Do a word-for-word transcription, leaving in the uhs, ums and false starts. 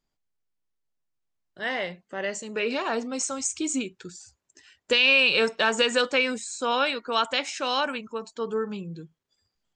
É, parecem bem reais, mas são esquisitos. Tem, eu, às vezes eu tenho sonho que eu até choro enquanto tô dormindo.